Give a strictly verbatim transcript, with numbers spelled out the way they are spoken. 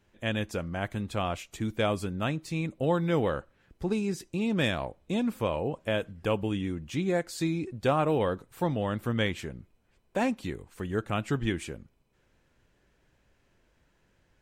and it's a Macintosh two thousand nineteen or newer, please email info at w g x c dot org for more information. Thank you for your contribution.